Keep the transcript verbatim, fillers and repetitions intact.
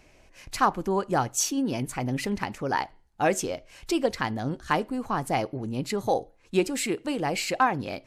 差不多要七年才能生产出来，而且这个产能还规划在五年之后，也就是未来十二年